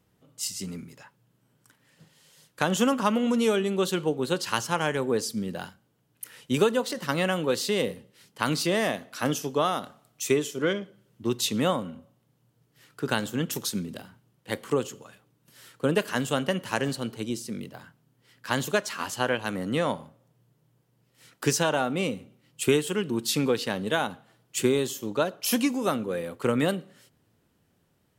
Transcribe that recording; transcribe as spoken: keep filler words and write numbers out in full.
지진입니다. 간수는 감옥 문이 열린 것을 보고서 자살하려고 했습니다. 이것 역시 당연한 것이 당시에 간수가 죄수를 놓치면 그 간수는 죽습니다. 백 퍼센트 죽어요. 그런데 간수한테는 다른 선택이 있습니다. 간수가 자살을 하면요, 그 사람이 죄수를 놓친 것이 아니라 죄수가 죽이고 간 거예요. 그러면